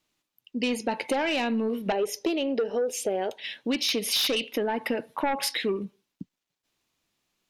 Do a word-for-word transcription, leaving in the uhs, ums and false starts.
These bacteria move by spinning the whole cell, which is shaped like a corkscrew.